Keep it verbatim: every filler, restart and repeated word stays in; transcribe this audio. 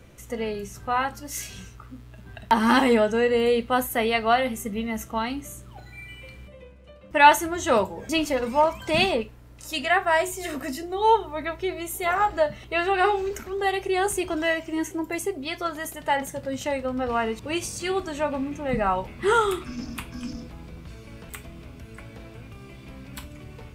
três, quatro, cinco. Ai, eu adorei. Posso sair agora? Eu recebi minhas coins. Próximo jogo. Gente, eu vou ter que gravar esse jogo de novo, porque eu fiquei viciada. Eu jogava muito quando eu era criança, e quando eu era criança eu não percebia todos esses detalhes que eu tô enxergando agora. O estilo do jogo é muito legal.